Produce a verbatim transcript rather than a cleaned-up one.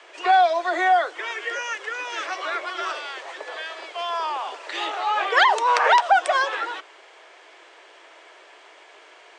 Go, over here! Go, you're on, you're on! Come on, come on! Go! Go! Go!